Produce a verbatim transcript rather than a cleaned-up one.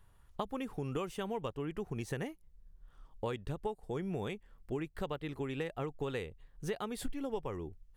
আপুনি সুন্দৰশ্যামৰ বাতৰিটো শুনিছেনে? অধ্যাপক সৌম্যই পৰীক্ষা বাতিল কৰিলে আৰু ক'লে যে আমি ছুটী ল'ব পাৰোঁ!